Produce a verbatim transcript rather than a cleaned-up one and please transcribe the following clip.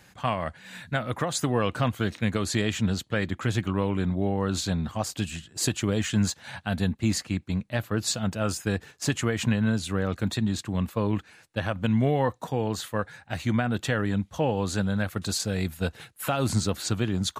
power. Now, across the world, conflict negotiation has played a critical role in wars, in hostage situations and in peacekeeping efforts. And as the situation in Israel continues to unfold, there have been more calls for a humanitarian pause in an effort to save the thousands of civilians